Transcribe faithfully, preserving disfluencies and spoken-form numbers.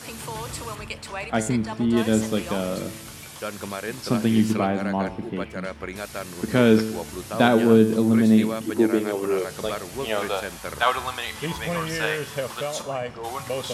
Looking forward to when we get to eighty percent I can see it as like a something you could buy as a modification, because that would eliminate people being able to, like, you know, the, that would eliminate people being able to say, have felt like both